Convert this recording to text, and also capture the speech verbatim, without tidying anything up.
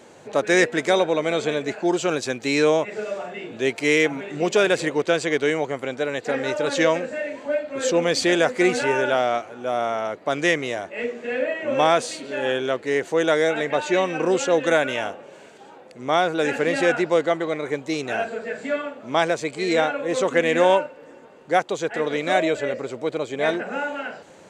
Traté de explicarlo por lo menos en el discurso, en el sentido de que muchas de las circunstancias que tuvimos que enfrentar en esta administración, súmese las crisis de la, la pandemia, más eh, lo que fue la, guerra, la invasión rusa a Ucrania, más la diferencia de tipo de cambio con Argentina, más la sequía, eso generó gastos extraordinarios en el presupuesto nacional